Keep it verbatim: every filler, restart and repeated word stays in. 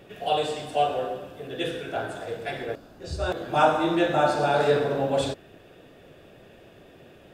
policy forward in the difficult times ahead. Thank you very much. Yes, Indian national airport.